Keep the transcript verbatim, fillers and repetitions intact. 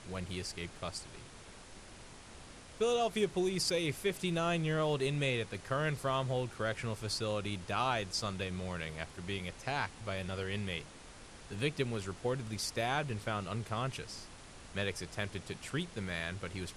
when he escaped custody. Philadelphia police say a fifty-nine-year-old inmate at the Curran-Fromhold Correctional Facility died Sunday morning after being attacked by another inmate. The victim was reportedly stabbed and found unconscious. Medics attempted to treat the man, but he was